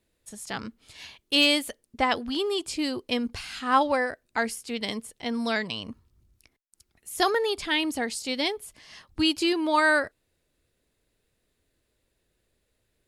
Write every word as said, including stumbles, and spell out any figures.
system is that we need to empower our students in learning. So many times our students, we do more